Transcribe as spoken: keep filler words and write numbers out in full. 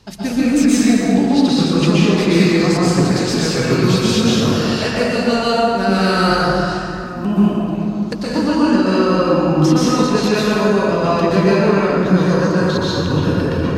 А впервые это было это было